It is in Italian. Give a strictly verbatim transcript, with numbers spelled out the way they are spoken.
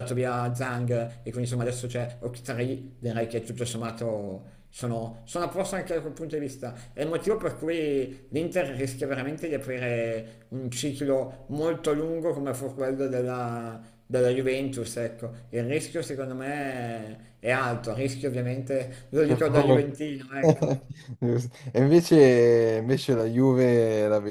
via Zhang e quindi insomma adesso c'è Octree, direi che tutto sommato sono, sono a posto anche da quel punto di vista. È il motivo per cui l'Inter rischia veramente di aprire un ciclo molto lungo come fu quello della, della Juventus, ecco. Il rischio secondo me è alto, il rischio ovviamente lo dico da Juventino, ecco. E invece, invece la Juve la